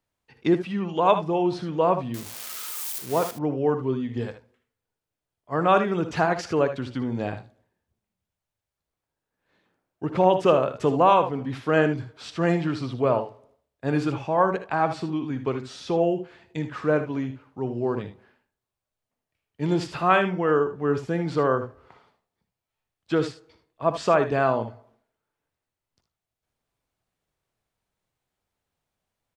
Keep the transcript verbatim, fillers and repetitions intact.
If you love those who love you, what reward will you get? Are not even the tax collectors doing that? We're called to, to love and befriend strangers as well. And is it hard? Absolutely, but it's so incredibly rewarding. In this time where, where things are just upside down,